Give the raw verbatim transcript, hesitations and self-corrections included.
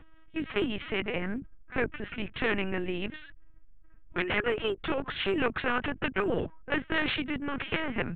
You see, said Em, hopelessly turning the leaves. Whenever he talks, she looks out at the door, as though she did not hear him.